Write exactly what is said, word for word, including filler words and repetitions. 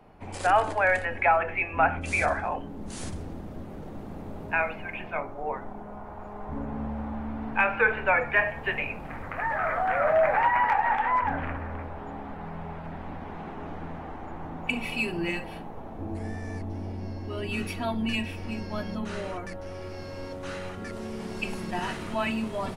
Somewhere in this galaxy must be our home. Our search is our war. Our search is our destiny. If you live, will you tell me if we won the war? Is that why you want